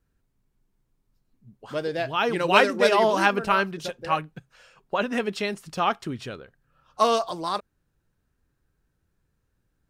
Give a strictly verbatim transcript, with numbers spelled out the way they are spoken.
Whether that why you know, why whether, did they all have a time not, to ch- talk? Why did they have a chance to talk to each other? Uh, a lot. Of